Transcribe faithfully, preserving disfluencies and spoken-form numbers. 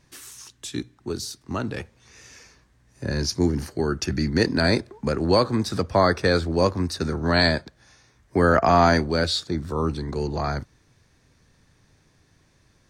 to, was Monday. And it's moving forward to be midnight. But welcome to the podcast. Welcome to the rant where I, Wesley Virgin, go live.